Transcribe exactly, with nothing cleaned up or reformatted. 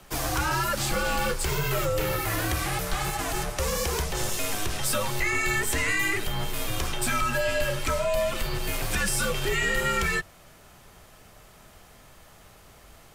I tried to love, so easy to let go, disappear.